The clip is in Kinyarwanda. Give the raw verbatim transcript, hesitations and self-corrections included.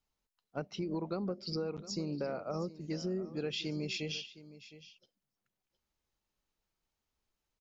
Ati “Urugamba tuzarutsinda aho tugeze birashimishije